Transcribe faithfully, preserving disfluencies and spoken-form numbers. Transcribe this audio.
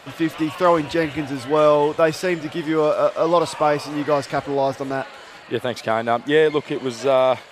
fifty, throw in Jenkins as well. They seem to give you a, a lot of space, and you guys capitalised on that. Yeah, thanks, Kane. Um, yeah, look, it was... Uh